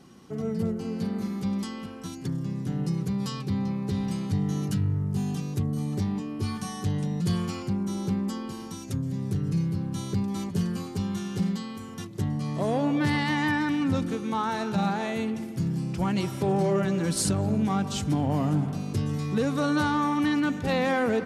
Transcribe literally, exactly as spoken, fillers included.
Oh man, look at my life, twenty-four and there's so much more. Live alone in a paradise.